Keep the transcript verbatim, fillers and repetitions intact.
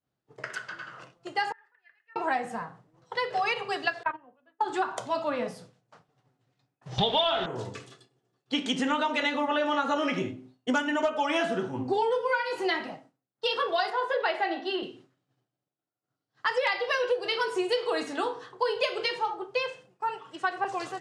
তিতা কিয় ভৰাইছা সদায় কৈয়ে থাকো এইবিলাক কাম নকৰিবা চল যোৱা মই কৰি আছো হ'ব আৰু কি কিচেনৰ কাম কেনে কৰিব লাগে মই নাজানো নেকি ইমান দিনৰ পৰা কৰি আছো দেখোন গৰু পুৰানি চিনাকে কি এখন ভয়েস হস্টেল পাইছা নেকি আজি ৰাতিপুৱা উঠি গুটেখন সিজিল কৰিছিলো আকৌ এতিয়া গুটে গুটেখন ইফাল ইফাল কৰিছে